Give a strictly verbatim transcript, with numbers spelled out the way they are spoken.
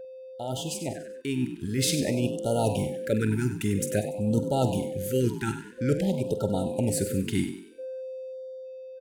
ꯑꯥꯁꯤꯁꯅ ꯏꯪ ꯂꯤꯁꯤꯡ ꯑꯅꯤ ꯇꯔꯥꯒꯤ ꯀꯃꯟꯋꯦꯜꯊ ꯒꯦꯝꯁꯇ ꯅꯨꯄꯥꯒꯤ ꯚꯣꯜꯠꯇ ꯂꯨꯄꯥꯒꯤ ꯇꯀꯃꯥꯟ ꯑꯃꯁꯨ ꯐꯪꯈꯤ꯫